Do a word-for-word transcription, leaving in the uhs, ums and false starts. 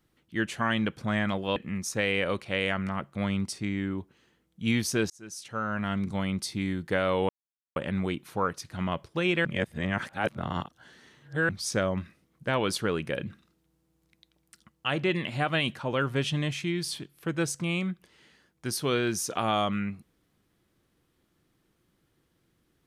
you're trying to plan a little and say, okay, I'm not going to use this this turn. I'm going to go and wait for it to come up later. So that was really good. I didn't have any color vision issues for this game. This was um,